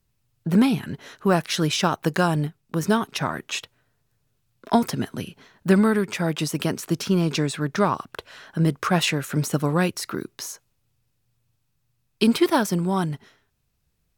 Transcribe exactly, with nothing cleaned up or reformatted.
The man who actually shot the gun was not charged. Ultimately, the murder charges against the teenagers were dropped amid pressure from civil rights groups. In two thousand one,